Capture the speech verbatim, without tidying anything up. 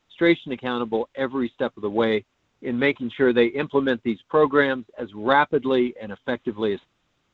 administration accountable every step of the way in making sure they implement these programs as rapidly and effectively as